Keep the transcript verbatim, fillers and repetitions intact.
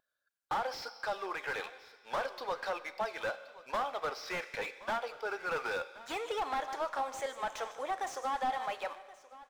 அரசு கல்லூரிகளில் மருத்துவ கல்வி பயில மாணவர் சேர்க்கை நடைபெறுகிறது. இந்திய மருத்துவ கவுன்சில் மற்றும் உலக சுகாதார மையம்